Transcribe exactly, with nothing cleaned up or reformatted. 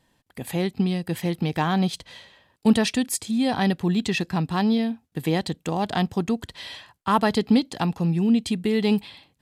Gefällt mir, gefällt mir gar nicht, unterstützt hier eine politische Kampagne, bewertet dort ein Produkt, arbeitet mit am Community Building,